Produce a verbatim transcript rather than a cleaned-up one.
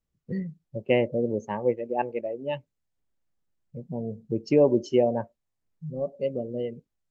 Ok, thế buổi sáng mình sẽ đi ăn cái đấy nhá. Còn buổi trưa buổi chiều nào nốt cái bật lên.